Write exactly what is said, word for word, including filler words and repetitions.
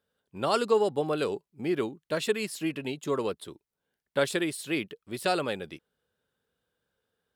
నాలుగవ బొమ్మలో మీరు టషరి స్ట్రీట్ ని చూడవచ్చు, టషరి స్ట్రీట్ విశాలమైనది.